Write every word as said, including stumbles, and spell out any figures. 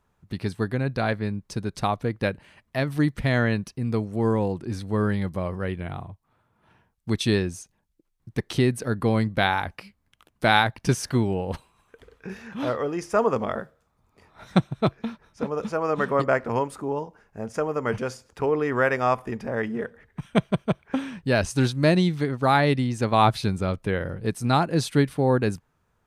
because we're going to dive into the topic that every parent in the world is worrying about right now, which is the kids are going back, back to school. Uh, or at least some of them are. some of the, some of them are going back to homeschool, and some of them are just totally writing off the entire year. Yes, there's many varieties of options out there. It's not as straightforward as